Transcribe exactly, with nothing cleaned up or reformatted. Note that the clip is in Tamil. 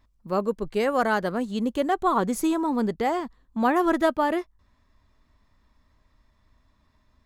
வகுப்புக்கே வராதவன் இன்னிக்கு என்னப்பா அதிசயமா வந்துட்ட, மழை வருதா பாரு.